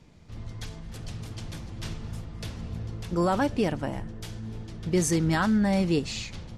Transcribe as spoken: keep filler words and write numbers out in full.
Глава первая. Безымянная вещь.